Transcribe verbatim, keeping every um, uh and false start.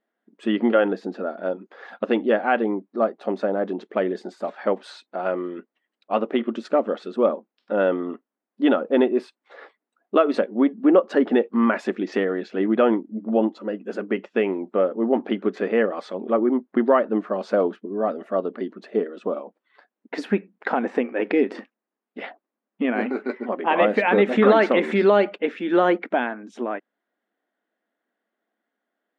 So you can go and listen to that. Um, I think, yeah, adding, like Tom's saying, adding to playlists and stuff helps um, other people discover us as well. Um, you know, and it is, like we said, we, we're not taking it massively seriously. We don't want to make this a big thing, but we want people to hear our songs. Like, we we write them for ourselves, but we write them for other people to hear as well. Because we kind of think they're good. Yeah. You know, and biased, if and if you like songs. if you like if you like bands like